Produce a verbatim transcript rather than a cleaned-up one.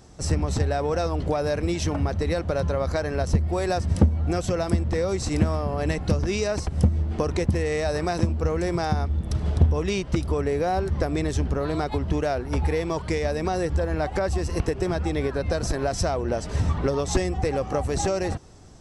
Hemos elaborado un cuadernillo, un material para trabajar en las escuelas, no solamente hoy, sino en estos días, porque este, además de un problema político, legal, también es un problema cultural, y creemos que además de estar en las calles, este tema tiene que tratarse en las aulas, los docentes, los profesores.